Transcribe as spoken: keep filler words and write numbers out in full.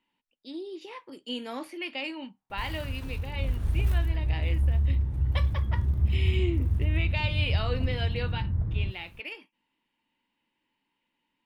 Y ya, pues, y no se le cae un palo y me cae encima de la cabeza. Se me cae, hoy me dolió más que la cresta.